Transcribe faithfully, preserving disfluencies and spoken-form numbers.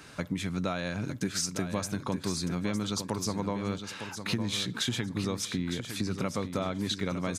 tak mi się wydaje, tych, z tych własnych kontuzji. No wiemy, że sport zawodowy, kiedyś Krzysiek Guzowski, fizjoterapeuta Agnieszki Radwańskiej,